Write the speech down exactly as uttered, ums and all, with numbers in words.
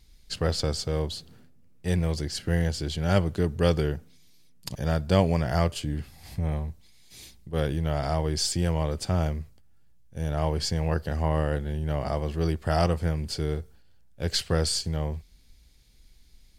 express ourselves in those experiences. You know, I have a good brother, and I don't want to out you, um, but, you know, I always see him all the time, and I always see him working hard. And, you know, I was really proud of him to express, you know,